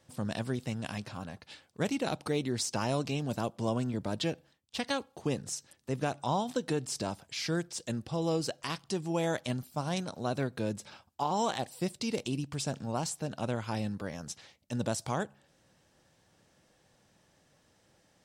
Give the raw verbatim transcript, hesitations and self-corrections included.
from everything iconic. Ready to upgrade your style game without blowing your budget? Check out Quince. They've got all the good stuff, shirts and polos, activewear, and fine leather goods, all at fifty to eighty percent less than other high-end brands. And the best part?